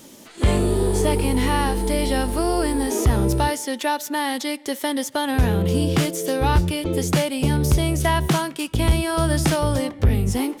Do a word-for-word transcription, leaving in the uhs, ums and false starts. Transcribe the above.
Second half, deja vu in the sound. Spicer drops magic, defender spun around. He hits the rocket, the stadium sings that funky can you, the soul it brings.